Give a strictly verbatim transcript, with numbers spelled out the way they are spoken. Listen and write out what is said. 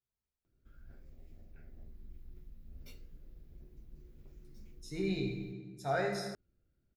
Sí, ¿sabes?